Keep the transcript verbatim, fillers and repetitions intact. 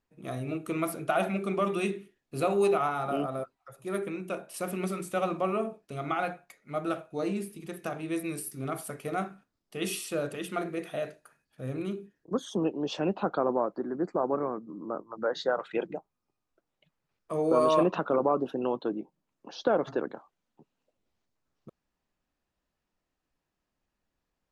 يعني ممكن مثلا انت عارف ممكن برضو ايه تزود على مم. على تفكيرك ان انت تسافر مثلا تشتغل بره تجمع لك مبلغ كويس تيجي تفتح بيه بيزنس لنفسك هنا تعيش تعيش ملك بقية حياتك فاهمني. بص، م- مش هنضحك على بعض، اللي بيطلع بره ما ما بقاش يعرف يرجع. فمش هو هنضحك على بعض في النقطة دي، مش هتعرف ترجع.